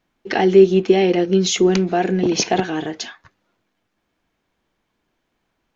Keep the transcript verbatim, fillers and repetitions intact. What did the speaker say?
Horrek alde egitea eragin zuen barne liskar garratza.